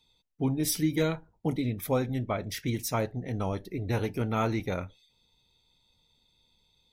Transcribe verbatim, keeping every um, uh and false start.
Bundesliga und in den folgenden beiden Spielzeiten erneut in der Regionalliga.